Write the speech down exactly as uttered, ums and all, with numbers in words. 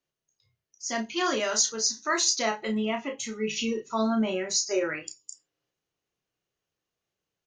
Zampelios was the first step in the effort to refute Ptolemaios' theory.